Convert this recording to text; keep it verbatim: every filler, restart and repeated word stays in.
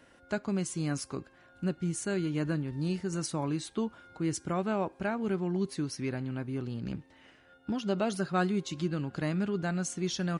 tako mesijanskog, napisao je jedan od njih za solistu koji je sproveo pravu revoluciju u sviranju na violini. Možda baš zahvaljujući Gidonu Kremeru danas više ne